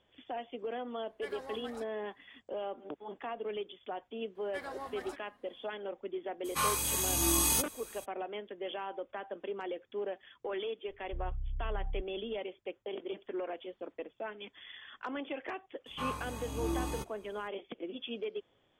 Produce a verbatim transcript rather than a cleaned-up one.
să asigurăm pe deplin un cadru legislativ dedicat persoanelor cu dizabilități și mă bucur că Parlamentul deja a adoptat în prima lectură o lege care va sta la temelia respectării drepturilor acestor persoane. Am încercat și am dezvoltat în continuare servicii dedicate